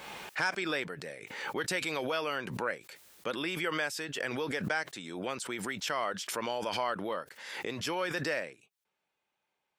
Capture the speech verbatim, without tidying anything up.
Happy Labor Day. We're taking a well-earned break. But leave your message and we'll get back to you once we've recharged from all the hard work. Enjoy the day.